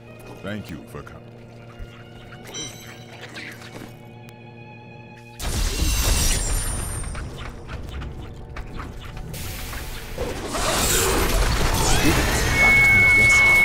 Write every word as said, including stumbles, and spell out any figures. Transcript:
Thank you for coming.